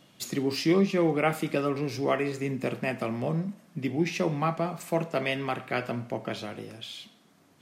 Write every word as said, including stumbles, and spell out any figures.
La distribució geogràfica dels usuaris d'Internet al món dibuixa un mapa fortament marcat en poques àrees.